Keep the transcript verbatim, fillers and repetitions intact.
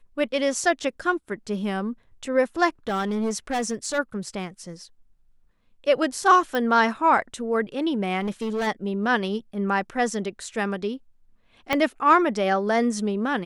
which it is such a comfort to him to reflect on in his present circumstances. It would soften my heart toward any man if he lent me money in my present extremity, and if Armadale lends me money,